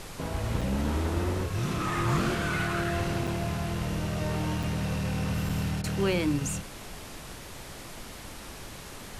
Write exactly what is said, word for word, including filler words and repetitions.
Twins.